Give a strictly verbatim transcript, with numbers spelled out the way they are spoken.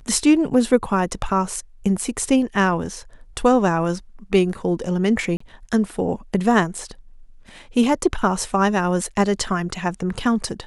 The student was required to pass in sixteen hours, twelve hours being called elementary and four advanced. He had to pass five hours at a time to have them counted.